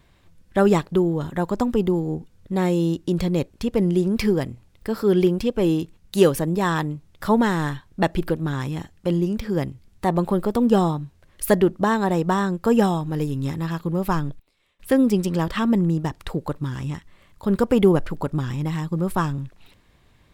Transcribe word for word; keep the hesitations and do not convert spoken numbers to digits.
เราอยากดูเราก็ต้องไปดูในอินเทอร์เน็ตที่เป็นลิงก์เถื่อนก็คือลิงก์ที่ไปเกี่ยวสัญญาณเข้ามาแบบผิดกฎหมายอ่ะเป็นลิงก์เถื่อนแต่บางคนก็ต้องยอมสะดุดบ้างอะไรบ้างก็ยอมอะไรอย่างเงี้ยนะคะคุณผู้ฟังซึ่งจริงๆแล้วถ้ามันมีแบบถูกกฎหมายอ่ะคนก็ไปดูแบบถูกกฎหมายนะคะคุณผู้ฟัง